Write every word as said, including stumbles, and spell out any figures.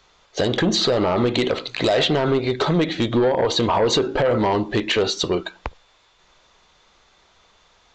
Sein Künstlername geht auf die gleichnamige Comicfigur aus dem Hause Paramount Pictures zurück.